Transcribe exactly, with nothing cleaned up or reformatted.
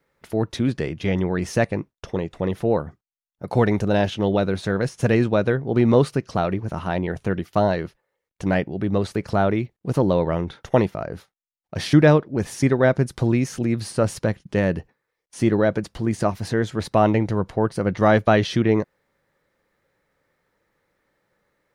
for Tuesday, January second, twenty twenty-four. According to the National Weather Service, today's weather will be mostly cloudy with a high near thirty-five. Tonight will be mostly cloudy with a low around twenty-five. A shootout with Cedar Rapids police leaves suspect dead. Cedar Rapids police officers responding to reports of a drive-by shooting